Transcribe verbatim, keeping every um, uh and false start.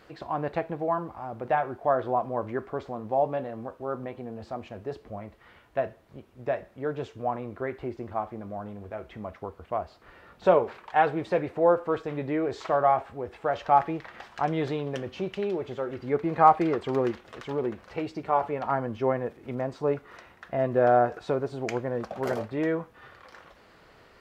on the Technivorm, uh, but that requires a lot more of your personal involvement, and we're, we're making an assumption at this point that, that you're just wanting great tasting coffee in the morning without too much work or fuss. So, as we've said before, first thing to do is start off with fresh coffee. I'm using the Michiti, which is our Ethiopian coffee. It's a really, it's a really tasty coffee, and I'm enjoying it immensely. And uh, so this is what we're gonna we're gonna do.